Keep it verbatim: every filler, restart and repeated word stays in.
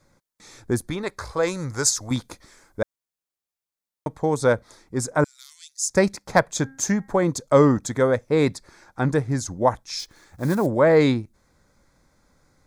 There's been a claim this week that Ramaphosa is allowing State Capture two point oh to go ahead under his watch. And in a way,